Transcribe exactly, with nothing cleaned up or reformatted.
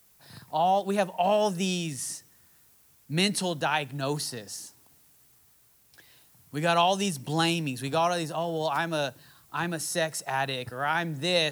All we have all these mental diagnoses. We got all these blamings. We got all these, oh, well, I'm a I'm a sex addict, or I'm this,